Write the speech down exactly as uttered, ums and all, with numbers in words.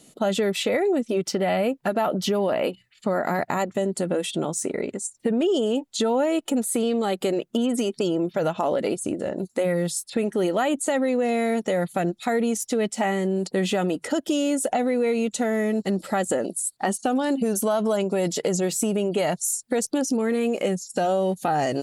pleasure of sharing with you today about joy for our Advent devotional series. To me, joy can seem like an easy theme for the holiday season. There's twinkly lights everywhere, there are fun parties to attend, there's yummy cookies everywhere you turn, and presents. As someone whose love language is receiving gifts, Christmas morning is so fun.